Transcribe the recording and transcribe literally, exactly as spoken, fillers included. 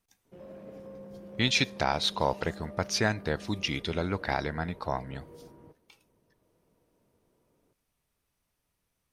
In città scopre che un paziente è fuggito dal locale manicomio.